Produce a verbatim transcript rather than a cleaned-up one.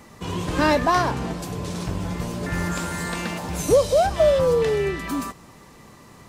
hai ba.